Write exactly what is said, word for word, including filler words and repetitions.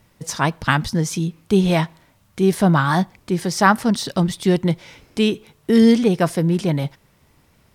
trække bremsen og sige, det her, det er for meget, det er for samfundsomstyrtende, det ødelægger familierne.